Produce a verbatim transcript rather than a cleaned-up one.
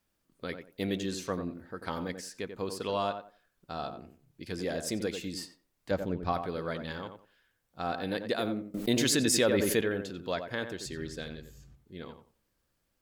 like images from her comics get posted a lot. Um, because yeah, it seems like she's definitely popular right now. Uh, and I, I'm interested to see how they fit her into the Black Panther series then, if, you know,